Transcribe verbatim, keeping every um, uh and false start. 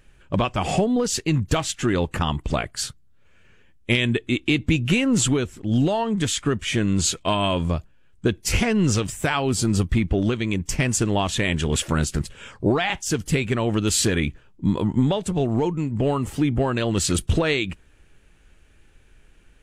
about the homeless industrial complex. And it begins with long descriptions of the tens of thousands of people living in tents in Los Angeles, for instance. Rats have taken over the city. M- multiple rodent-borne, flea-borne illnesses, plague.